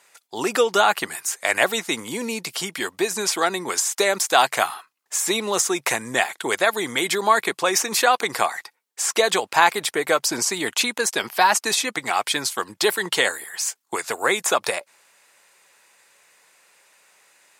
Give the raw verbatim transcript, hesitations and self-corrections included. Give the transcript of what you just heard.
legal documents, and everything you need to keep your business running with Stamps dot com. Seamlessly connect with every major marketplace and shopping cart. Schedule package pickups and see your cheapest and fastest shipping options from different carriers with rates up to